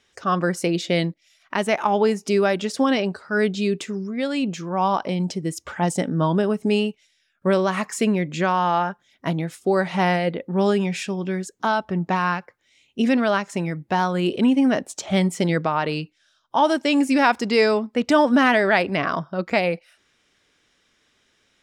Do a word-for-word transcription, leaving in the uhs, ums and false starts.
conversation. As I always do, I just want to encourage you to really draw into this present moment with me, relaxing your jaw and your forehead, rolling your shoulders up and back, even relaxing your belly, anything that's tense in your body. All the things you have to do, they don't matter right now, okay?